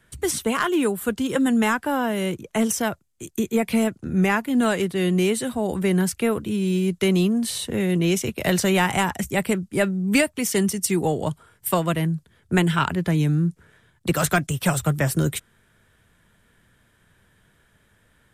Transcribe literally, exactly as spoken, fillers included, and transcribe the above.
besværligt jo, fordi at man mærker, øh, altså, jeg kan mærke, når et øh, næsehår vender skævt i den enes øh, næse, ikke? Altså, jeg er, jeg, kan, jeg er virkelig sensitiv over for, hvordan man har det derhjemme. Det kan også godt, det kan også godt være sådan noget